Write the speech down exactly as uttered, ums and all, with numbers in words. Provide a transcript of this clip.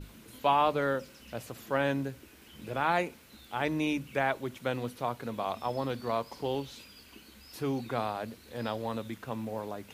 father, as a friend, that I, I need that which Ben was talking about. I want to draw close to God, and I want to become more like